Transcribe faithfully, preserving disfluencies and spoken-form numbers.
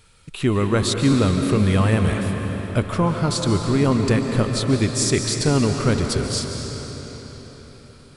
Secure a rescue loan from the I M F. Accra has to agree on debt cuts with its six external creditors.